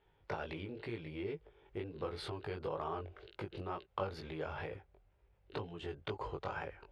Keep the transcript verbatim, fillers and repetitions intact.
تعلیم کے لیے ان برسوں کے دوران کتنا قرض لیا ہے تو مجھے دکھ ہوتا ہے۔